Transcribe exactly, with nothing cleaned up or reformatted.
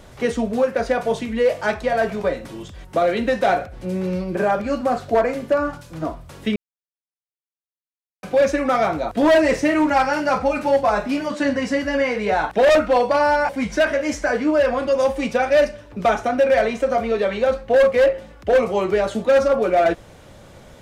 que su vuelta sea posible aquí a la Juventus. Vale, voy a intentar. Mm, Rabiot más cuarenta. No. Puede ser una ganga. Puede ser una ganga. Paul Pogba tiene ochenta y seis de media. Paul Pogba, fichaje de esta Juve. De momento dos fichajes bastante realistas, amigos y amigas, porque Paul vuelve a su casa, vuelve a la